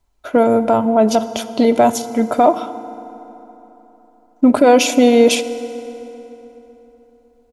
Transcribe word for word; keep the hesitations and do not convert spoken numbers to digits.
euh, bah, on va dire toutes les parties du corps. Donc, euh, je fais, je